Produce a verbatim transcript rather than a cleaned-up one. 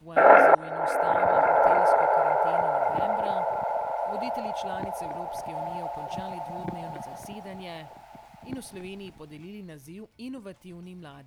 V Walesu in ustavili hotelsko karanteno novembra, voditelji članic Evropske unije končali dvodnevno zasedanje in v Sloveniji podelili naziv Inovativni mladi.